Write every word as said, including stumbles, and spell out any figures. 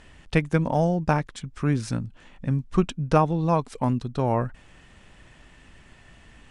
take them all back to prison, and put double locks on the door.